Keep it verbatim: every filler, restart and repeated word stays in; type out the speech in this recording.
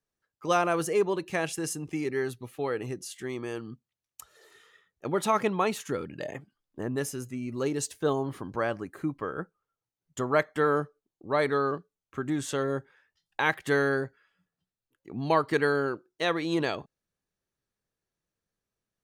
Glad I was able to catch this in theaters before it hit streaming. And we're talking Maestro today. And this is the latest film from Bradley Cooper. Director, writer, producer, actor, marketer, every, you know.